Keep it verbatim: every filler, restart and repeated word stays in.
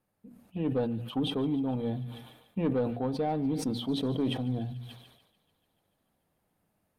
日本足球运动员，日本国家女子足球队成员。